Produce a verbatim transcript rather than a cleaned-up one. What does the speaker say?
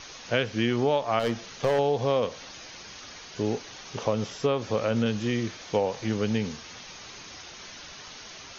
As before, I told her to conserve her energy for evening.